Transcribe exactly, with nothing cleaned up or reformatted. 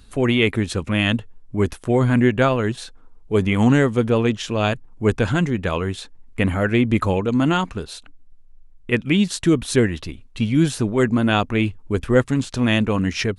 forty acres of land worth four hundred dollars, or the owner of a village lot worth one hundred dollars can hardly be called a monopolist. It leads to absurdity to use the word monopoly with reference to land ownership